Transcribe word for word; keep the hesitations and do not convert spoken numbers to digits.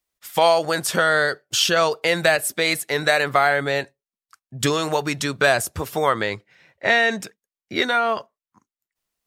fall winter show in that space, in that environment, doing what we do best, performing. And, you know,